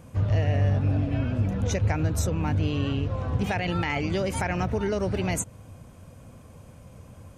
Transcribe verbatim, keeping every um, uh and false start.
ehm, cercando insomma di, di fare il meglio e fare una loro prima esperienza.